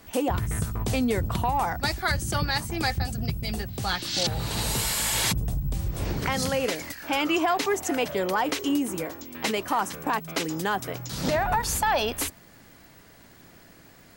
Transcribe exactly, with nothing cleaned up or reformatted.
chaos in your car. My car is so messy, my friends have nicknamed it Black Hole. And later, handy helpers to make your life easier, and they cost practically nothing. There are sites